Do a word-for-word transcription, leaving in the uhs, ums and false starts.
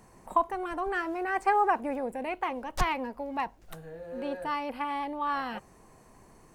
คบกันมาต้องนานไม่น่าเชื่อว่าแบบอยู่ๆจะได้แต่งก็แต่งอะกูแบบดีใจแทนว่ะ